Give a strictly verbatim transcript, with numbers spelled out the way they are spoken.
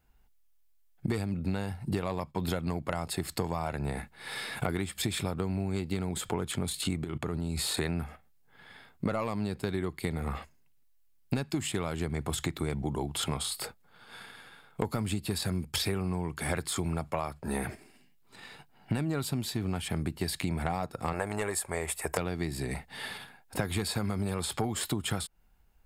Během dne dělala podřadnou práci v továrně a když přišla domů, jedinou společností byl pro ní syn. Brala mě tedy do kina. Netušila, že mi poskytuje budoucnost. Okamžitě jsem přilnul k hercům na plátně. Neměl jsem si v našem bytě s kým hrát a neměli jsme ještě televizi, takže jsem měl spoustu času.